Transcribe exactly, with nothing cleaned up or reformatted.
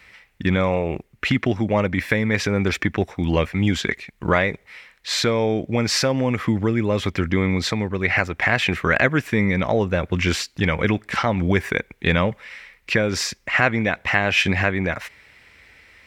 you know, people who want to be famous, and then there's people who love music, right? So when someone who really loves what they're doing, when someone really has a passion for it, everything and all of that will just, you know, it'll come with it, you know, because having that passion, having that